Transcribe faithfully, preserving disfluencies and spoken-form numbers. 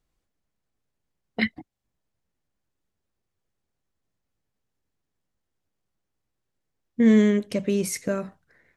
Mm, capisco.